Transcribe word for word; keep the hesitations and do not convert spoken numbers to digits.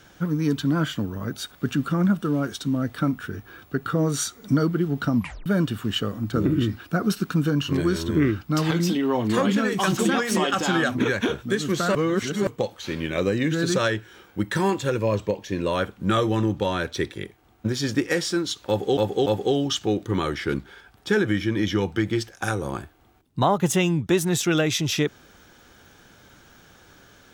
having the international rights, but you can't have the rights to my country because nobody will come to the event if we show it on television. Mm-hmm. That was the conventional yeah, wisdom. Mm-hmm. Now, totally you, wrong, right? Totally, completely, utterly up. Yeah. This was the version of boxing, you know. They used really? to say, we can't televise boxing live, no one will buy a ticket. This is the essence of all, of all, of all sport promotion. Television is your biggest ally. Marketing, business relationship...